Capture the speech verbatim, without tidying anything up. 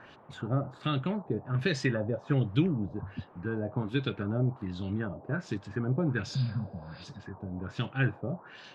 ils se rendent compte que, en fait, c'est la version douze de la conduite autonome qu'ils ont mis en place. C'est, c'est même pas une version, c'est une version alpha.